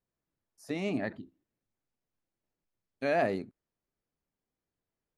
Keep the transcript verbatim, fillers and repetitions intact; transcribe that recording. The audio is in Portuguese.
Sim, é que. É,